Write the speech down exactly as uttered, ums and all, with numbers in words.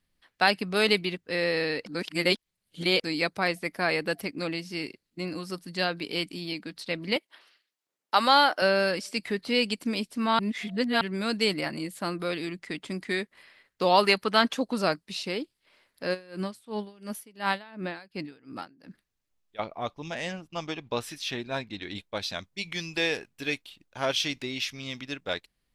Belki böyle bir e, gerekli yapay zeka ya da teknolojinin uzatacağı bir el iyiye götürebilir. Ama e, işte kötüye gitme ihtimali düşünülmüyor değil, yani insan böyle ürküyor. Çünkü doğal yapıdan çok uzak bir şey. E, nasıl olur, nasıl ilerler merak ediyorum ben de. Ya aklıma en azından böyle basit şeyler geliyor ilk başta. Yani bir günde direkt her şey değişmeyebilir belki.